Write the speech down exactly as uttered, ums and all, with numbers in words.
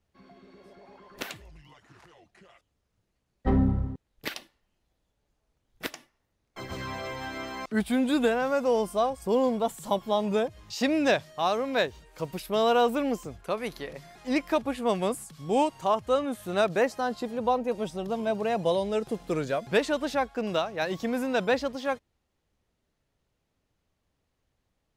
Üçüncü deneme de olsa sonunda saplandı. Şimdi Harun Bey, kapışmalara hazır mısın? Tabii ki. İlk kapışmamız bu tahtanın üstüne beş tane çiftli bant yapıştırdım ve buraya balonları tutturacağım. beş atış hakkında, yani ikimizin de beş atış hakkında